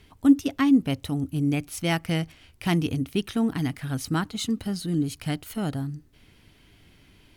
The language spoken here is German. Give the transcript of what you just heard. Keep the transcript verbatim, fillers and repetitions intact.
Und die Einbettung in Netzwerke kann die Entwicklung einer charismatischen Persönlichkeit fördern.